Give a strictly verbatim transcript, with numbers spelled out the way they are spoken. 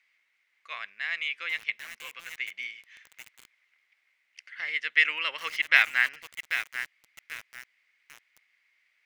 ก่อนหน้านี้ก็ยังเห็นทำตัวปกติดีใครจะไปรู้หรอว่าเขาคิดแบบนั้นคิดแบบนั้น